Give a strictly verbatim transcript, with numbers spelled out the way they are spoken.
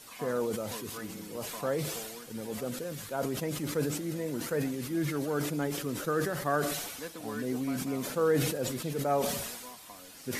share with us this evening. Let's pray, and then we'll jump in. God, we thank you for this evening. We pray that you'd use your word tonight to encourage our hearts. And may we be encouraged as we think about the